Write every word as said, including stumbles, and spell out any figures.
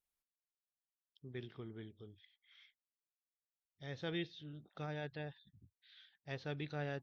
बिल्कुल बिल्कुल। ऐसा भी सु- कहा जाता है, ऐसा भी कहा जाता